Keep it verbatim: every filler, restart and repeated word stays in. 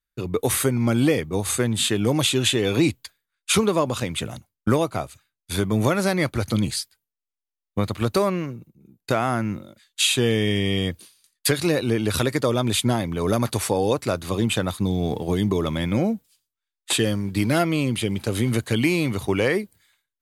באופן מלא, באופן שלא משאיר שארית, שום דבר בחיים שלנו, לא רק אהבה. ובמובן הזה אני אפלטוניסט. זאת אומרת, אפלטון טען שצריך לחלק את העולם לשניים, לעולם התופעות, לדברים שאנחנו רואים בעולמנו, שהם דינמיים, שהם מתהווים וקלים וכו',